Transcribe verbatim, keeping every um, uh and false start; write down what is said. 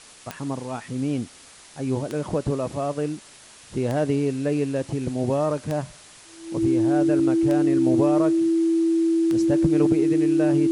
أرحم الراحمين. أيها الإخوة الأفاضل، في هذه الليلة المباركة وفي هذا المكان المبارك نستكمل بإذن الله